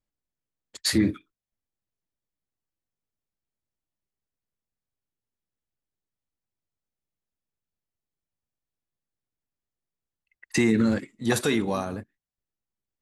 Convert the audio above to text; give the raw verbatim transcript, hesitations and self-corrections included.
Sí, sí, no, yo estoy igual, ¿eh?